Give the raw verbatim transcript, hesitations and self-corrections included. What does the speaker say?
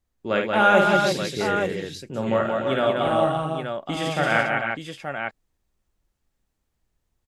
Like, like, uh, he's just like, a kid. No more, you know, you know, you know. He's just trying to act. He's just trying to act.